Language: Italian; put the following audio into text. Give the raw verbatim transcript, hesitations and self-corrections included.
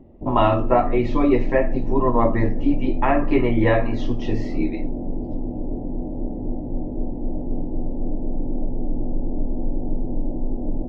Malta e i suoi effetti furono avvertiti anche negli anni successivi.